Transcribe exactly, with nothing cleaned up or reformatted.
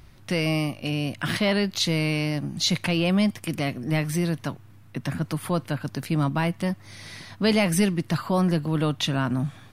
אחרת ש... שקיימת כדי להחזיר את, את החטופות והחטופים הביתה ולהחזיר ביטחון לגבולות שלנו.